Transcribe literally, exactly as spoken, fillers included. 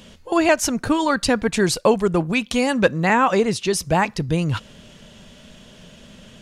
Well, we had some cooler temperatures over the weekend, but now it is just back to being